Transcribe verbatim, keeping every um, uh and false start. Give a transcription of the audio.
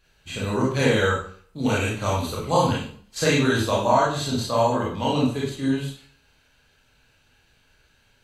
repair when it comes to plumbing. Sabre is the largest installer of Moen fixtures